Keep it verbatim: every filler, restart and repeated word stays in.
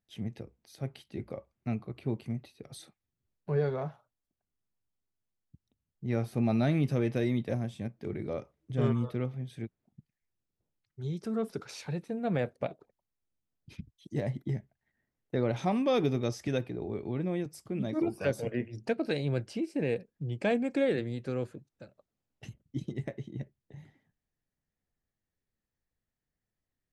決めた。さっきっていうか、なんか今日決めてて、あ、そう。親が。いや、そう、まあ何食べたいみたいな話になって、俺が、じゃあミートうん。ラフにする。ミートローフとか洒落てんなもん、やっぱ。いやいや。で、これハンバーグとか好きだけど、俺、俺の親作んないか、ミートローフだからお母さん。俺言ったことない。今人生でにかいめくらいでミートローフって言ったの。いやいや。